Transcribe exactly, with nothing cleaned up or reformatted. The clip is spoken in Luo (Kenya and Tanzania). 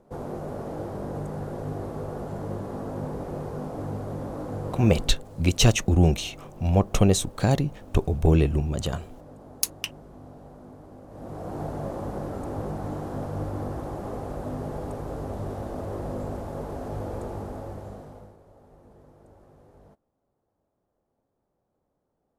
Met gi chach urungi, motone sukari to obole lum majan.